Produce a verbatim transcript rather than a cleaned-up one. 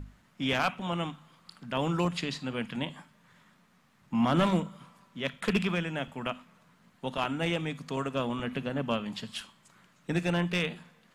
ఈ యాప్ మనం డౌన్లోడ్ చేసిన వెంటనే మనము ఎక్కడికి వెళ్ళినా కూడా ఒక అన్నయ్య మీకు తోడుగా ఉన్నట్టుగానే భావించవచ్చు. ఎందుకనంటే